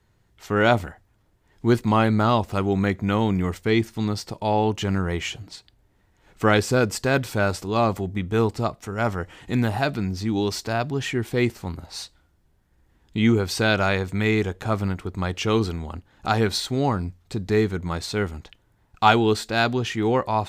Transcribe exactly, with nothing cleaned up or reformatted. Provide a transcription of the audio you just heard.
forever. With my mouth I will make known your faithfulness to all generations. For I said, steadfast love will be built up forever. In the heavens you will establish your faithfulness. You have said, I have made a covenant with my chosen one. I have sworn to David my servant. I will establish your offspring